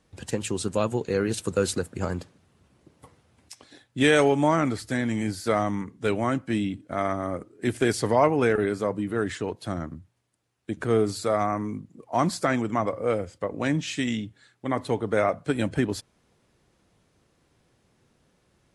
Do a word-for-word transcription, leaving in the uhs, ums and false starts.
potential survival areas for those left behind? Yeah, well, my understanding is um, there won't be, uh, if they're survival areas, they'll be very short term, because um, I'm staying with Mother Earth, but when she, when I talk about, you know, people